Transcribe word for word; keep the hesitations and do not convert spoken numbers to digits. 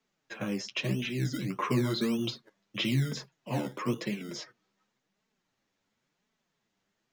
signifies changes in chromosomes, genes, or proteins.